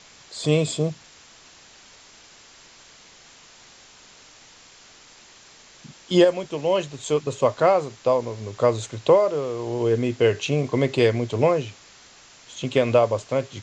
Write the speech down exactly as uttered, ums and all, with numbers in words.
Sim, sim. E é muito longe do seu, da sua casa, tal, no, no caso do escritório, ou é meio pertinho? Como é que é? É muito longe? Você tinha que andar bastante.